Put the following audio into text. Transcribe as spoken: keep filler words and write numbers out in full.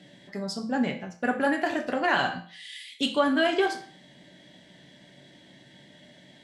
que no son planetas, pero planetas retrogradan. Y cuando ellos